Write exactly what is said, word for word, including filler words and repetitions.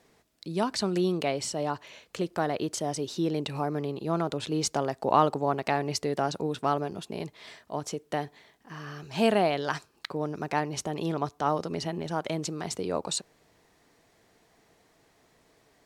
jakson linkeissä ja klikkaile itseäsi Heal into Harmonyn jonotuslistalle, kun alkuvuonna käynnistyy taas uusi valmennus, niin oot sitten ää, hereillä, kun mä käynnistän ilmoittautumisen, niin saat ensimmäisten joukossa.